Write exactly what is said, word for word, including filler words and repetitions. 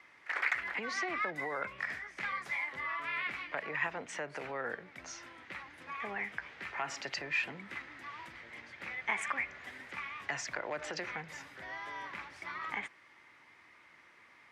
You say the work, but you haven't said the words. The work. Prostitution. Escort. Escort. What's the difference?